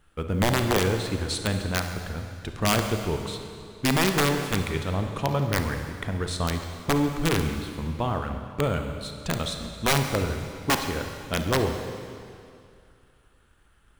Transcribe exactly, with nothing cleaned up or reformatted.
but the many years he has spent in Africa, deprived of books, we may well think it an uncommon memory who can recite whole poems from Byron, Burns, Tennyson, Longfellow, Whittier, and Lowell.